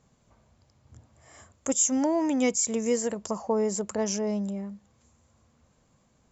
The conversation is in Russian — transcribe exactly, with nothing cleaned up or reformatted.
почему у меня телевизора плохое изображение